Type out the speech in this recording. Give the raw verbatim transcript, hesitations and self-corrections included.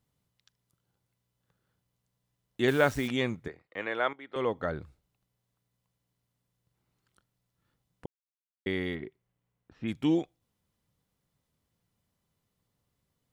Y es la siguiente, en el ámbito local. Eh, si tú